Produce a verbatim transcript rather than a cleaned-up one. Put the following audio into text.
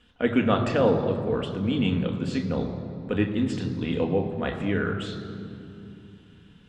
I could not tell, of course, the meaning of the signal, but it instantly awoke my fears.